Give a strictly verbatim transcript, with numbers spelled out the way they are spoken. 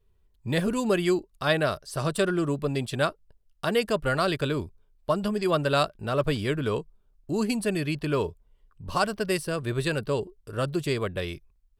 నెహ్రూ మరియు ఆయన సహచరులు రూపొందించిన అనేక ప్రణాళికలు పంతొమ్మిది వందల నలభై ఏడులో ఊహించని రీతిలో భారతదేశ విభజనతో రద్దు చేయబడ్డాయి.